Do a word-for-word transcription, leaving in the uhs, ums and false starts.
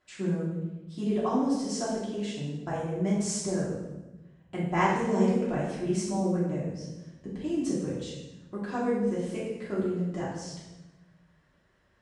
True, heated almost to suffocation by an immense stove, and badly lighted by three small windows, the panes of which were covered with a thick coating of dust.